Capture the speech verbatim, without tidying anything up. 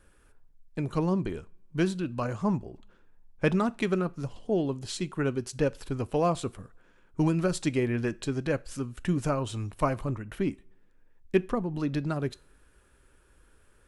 And Columbia, visited by Humboldt, had not given up the whole of the secret of its depth to the philosopher, who investigated it to the depth of two thousand five hundred feet. It probably did not ex